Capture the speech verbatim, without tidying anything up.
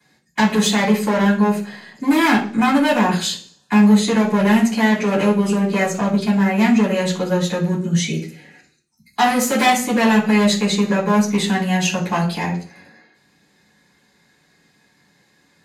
عبدالشریف فوراً گفت نه منو ببخش. انگشتی را بلند کرد، جرعه بزرگی از آبی که مریم جلویش گذاشته بود نوشید. آهسته دستی به لب‌هایش کشید و باز پیشانیش را پاک کرد.